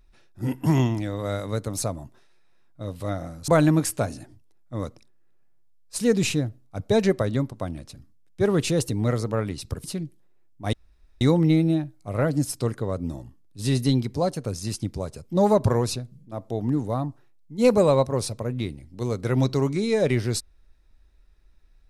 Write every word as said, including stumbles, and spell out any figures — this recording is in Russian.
в, в этом самом, в бальном экстазе. Вот. Следующее. Опять же, пойдем по понятиям. В первой части мы разобрались. Профиль. Мое мнение, разница только в одном. Здесь деньги платят, а здесь не платят. Но в вопросе, напомню вам, не было вопроса про денег. Была драматургия, режиссура,